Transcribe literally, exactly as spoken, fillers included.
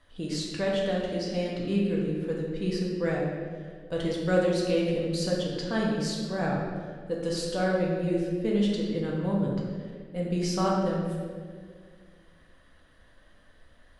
He stretched out his hand eagerly for the piece of bread, but his brothers gave him such a tiny sprout that the starving youth finished it in a moment and besought them